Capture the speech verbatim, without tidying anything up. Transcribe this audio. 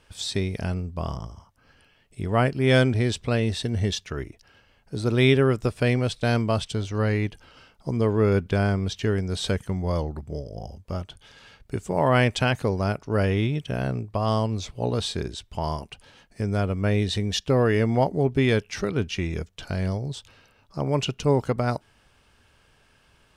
C and bar. He rightly earned his place in history as the leader of the famous Dambusters raid on the Ruhr dams during the Second World War. But before I tackle that raid and Barnes Wallis's part in that amazing story in what will be a trilogy of tales, I want to talk about